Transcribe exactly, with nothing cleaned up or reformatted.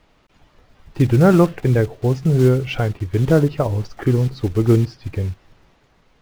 Die dünne Luft in der großen Höhe scheint die winterliche Auskühlung zu begünstigen.